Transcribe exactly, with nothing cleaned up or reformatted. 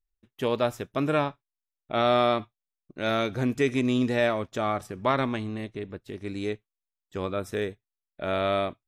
चौदह से पंद्रह घंटे की नींद है और चार से बारह महीने के बच्चे के लिए चौदह से